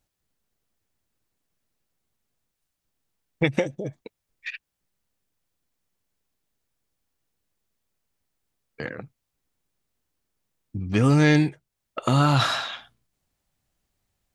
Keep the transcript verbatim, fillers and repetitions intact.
Yeah. Villain. Uh